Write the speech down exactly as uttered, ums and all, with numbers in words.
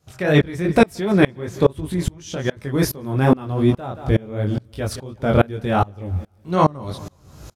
scheda di presentazione questo Susi Suscia, che anche questo non è una novità per chi ascolta il radioteatro. No, no,